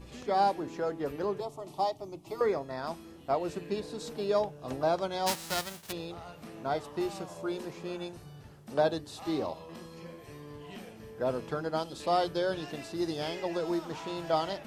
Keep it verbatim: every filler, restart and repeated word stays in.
Job, we showed you a little different type of material now. That was a piece of steel, eleven L seventeen, nice piece of free machining leaded steel. Got to turn it on the side there, and you can see the angle that we've machined on it.